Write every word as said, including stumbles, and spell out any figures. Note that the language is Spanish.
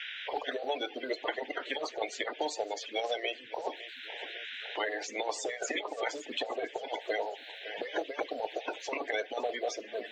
Ok, ¿dónde tú vives? Por ejemplo, aquí los conciertos en la Ciudad de México, pues no sé si lo puedes escuchar de todo, pero vean como tal, solo que de plano vivas en